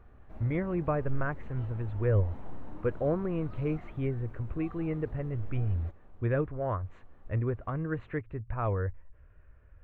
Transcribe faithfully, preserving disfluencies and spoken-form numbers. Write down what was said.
merely by the maxims of his will, but only in case he is a completely independent being, without wants, and with unrestricted power,